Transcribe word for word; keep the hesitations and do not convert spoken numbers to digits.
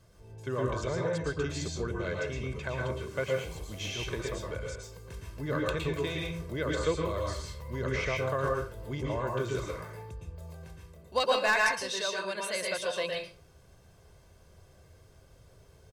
Through our design expertise supported by a team of talented professionals, we showcase our best. We are Kindle King, we are Soapbox, we are Shopcart, we are Design. Welcome back to the show. We want to say a special thank you